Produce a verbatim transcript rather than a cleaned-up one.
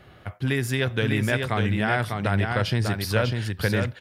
plaisir de plaisir les mettre en lumière dans les prochains épisodes. Prenez